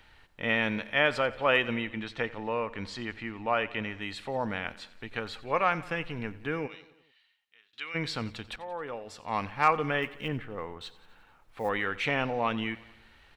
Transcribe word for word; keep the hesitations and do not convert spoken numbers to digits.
And as I play them, you can just take a look and see if you like any of these formats, because what I'm thinking of doing is doing some tutorials on how to make intros for your channel on YouTube.